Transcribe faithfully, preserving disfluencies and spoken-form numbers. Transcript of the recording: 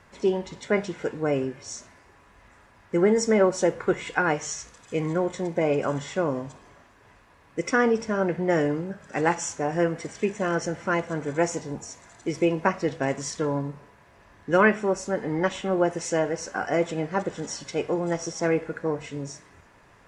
fifteen to twenty foot waves. The winds may also push ice in Norton Bay on shore. The tiny town of Nome, Alaska, home to three thousand five hundred residents, is being battered by the storm. Law enforcement and National Weather Service are urging inhabitants to take all necessary precautions.